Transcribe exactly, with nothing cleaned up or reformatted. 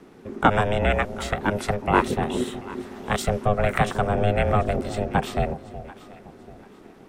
Com a mínim amb cent places. A cent públiques com a mínim el vint-i-cinc per cent.